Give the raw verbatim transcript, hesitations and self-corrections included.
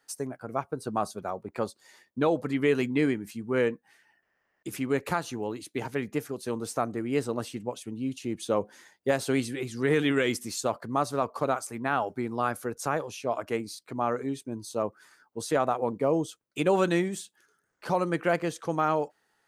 thing that could have happened to Masvidal, because nobody really knew him. If you weren't, if you were casual, it'd be very difficult to understand who he is unless you'd watched him on YouTube. So yeah, so he's he's really raised his stock, and Masvidal could actually now be in line for a title shot against Kamaru Usman. So we'll see how that one goes. In other news, Conor McGregor's come out